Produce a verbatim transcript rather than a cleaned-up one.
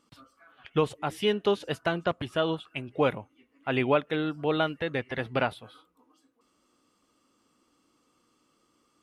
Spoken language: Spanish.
Los asientos están tapizados en cuero, al igual que el volante de tres brazos.